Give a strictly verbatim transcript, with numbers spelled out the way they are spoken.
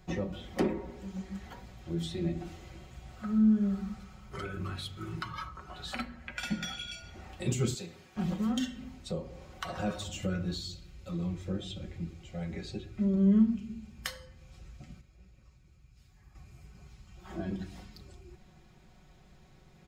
Chops. We've seen it. Mm. Where's my spoon? Just interesting. Mm-hmm. So I'll have to try this alone first, so I can try and guess it. Mm-hmm. And